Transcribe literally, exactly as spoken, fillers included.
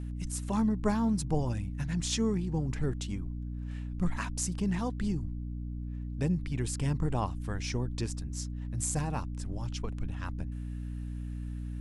It's Farmer Brown's boy, and I'm sure he won't hurt you. Perhaps he can help you." Then Peter scampered off for a short distance and sat up to watch what would happen.